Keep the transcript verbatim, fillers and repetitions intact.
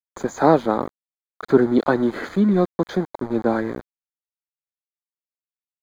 cesarza, który mi ani chwili odpoczynku nie daje.